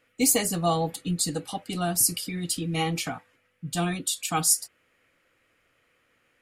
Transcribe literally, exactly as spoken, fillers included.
This has evolved into the popular security mantra, "Don't trust."